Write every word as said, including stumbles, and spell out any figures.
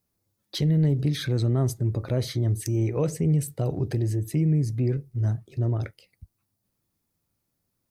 Чи не найбільш резонансним покращенням цієї осені став утилізаційний збір на іномарки.